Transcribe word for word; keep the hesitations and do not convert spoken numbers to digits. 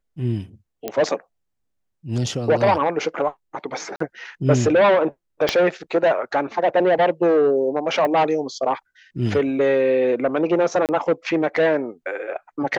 امم وفصل. ما شاء هو طبعا الله. عمل له شركه لوحده بس. بس اللي امم هو انت شايف كده كان حاجه تانية برضو. ما ما شاء الله عليهم الصراحه. في امم ال- لما نيجي مثلا ناخد في مكان، مكان